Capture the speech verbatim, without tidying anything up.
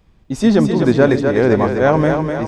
Ici, je me trouve déjà à l'extérieur de ma ferme.